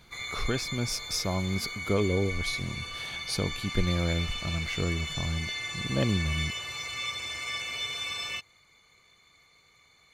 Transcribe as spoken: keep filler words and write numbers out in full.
Christmas songs galore soon. So keep an ear out, and I'm sure you'll find many, many